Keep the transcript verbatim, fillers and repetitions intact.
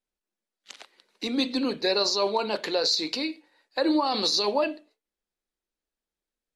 Imi d-nuder aẓawan aklasiki, anwa amẓawan